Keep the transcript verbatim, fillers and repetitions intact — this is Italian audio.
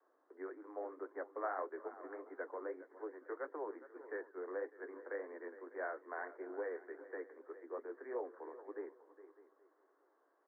il mondo ti applaude, complimenti da colleghi, tifosi e giocatori, il successo dell'Ester in Premier entusiasma anche il web, il tecnico si gode il trionfo, lo scudetto.